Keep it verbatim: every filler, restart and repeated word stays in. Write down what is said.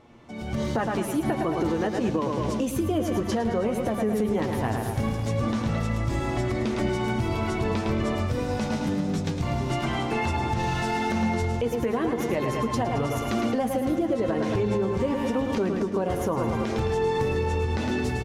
Participa con tu donativo y sigue escuchando estas enseñanzas. Esperamos que al escucharlos, la semilla del Evangelio dé fruto en tu corazón.